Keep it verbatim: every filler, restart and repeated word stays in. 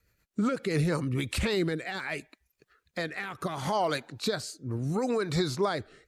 Look at him, became an, an alcoholic, just ruined his life.